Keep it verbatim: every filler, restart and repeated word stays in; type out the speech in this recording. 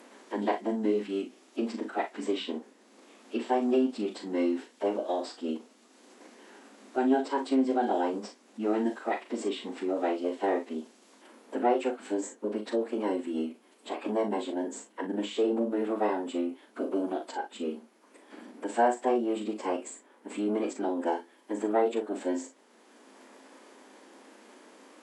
and let them move you into the correct position. If they need you to move, they will ask you. When your tattoos are aligned, you're in the correct position for your radiotherapy. The radiographers will be talking over you, checking their measurements, and the machine will move around you but will not touch you. The first day usually takes a few minutes longer as the radiographers